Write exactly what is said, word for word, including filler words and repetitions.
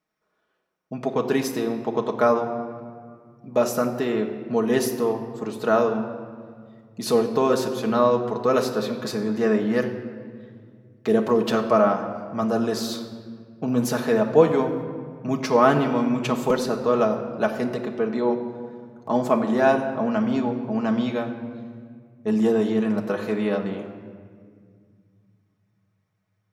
un poco triste, un poco tocado, bastante molesto, frustrado y sobre todo decepcionado por toda la situación que se dio el día de ayer. Quería aprovechar para mandarles un mensaje de apoyo, mucho ánimo y mucha fuerza a toda la, la gente que perdió a un familiar, a un amigo, a una amiga el día de ayer en la tragedia de